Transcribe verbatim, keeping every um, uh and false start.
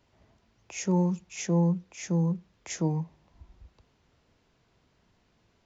чу чу чу чу